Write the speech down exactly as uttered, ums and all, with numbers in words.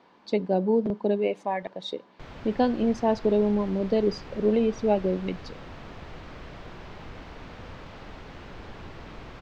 އެއްޗެއް ގަބޫލު ނުކުރެވޭ ފާޑަކަށެއް މިކަން އިޙްސާސް ކުރެވުމުން މުދައްރިސް ރުޅި އިސްވާ ގޮތްވެއްޖެ